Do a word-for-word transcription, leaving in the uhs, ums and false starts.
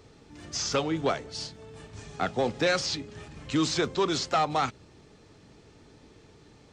são iguais. Acontece que o setor está amarrado.